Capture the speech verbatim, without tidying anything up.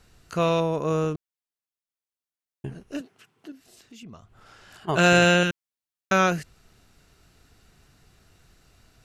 Tylko e, zima. Okay. E,